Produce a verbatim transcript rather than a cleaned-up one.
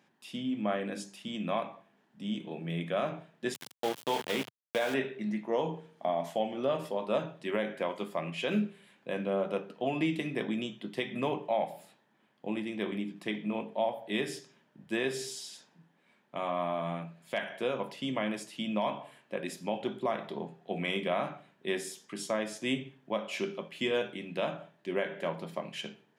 t minus t naught d omega. This is also a valid integral uh, formula for the Dirac delta function. And uh, the only thing that we need to take note of, only thing that we need to take note of is this uh, factor of t minus t naught that is multiplied to omega is precisely what should appear in the Dirac delta function.